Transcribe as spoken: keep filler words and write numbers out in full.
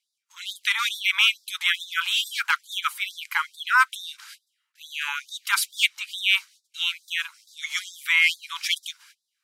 un ulteriore elemento della linea da cui va finire il campionato, gli aspetti che Inter, Juve, non certo